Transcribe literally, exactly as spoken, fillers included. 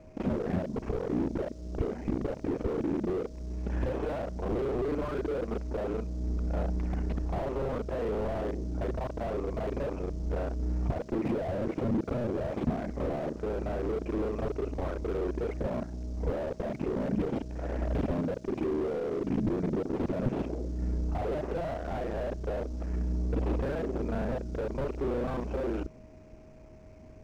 never had before. He's got, he's got the ability to do it. Yeah, well, we, we want to do it, Mister President. Uh, I also want to tell you why I thought that was a magnificent, uh, I appreciate, I understand you called last night, but I, and I wrote you a little note this morning, but it was just, uh, well, thank you, and just, I found out that you, uh, you doing a good response. I yes, sir, I had, uh, Mister Terrence, and I had, uh, most of the armed soldiers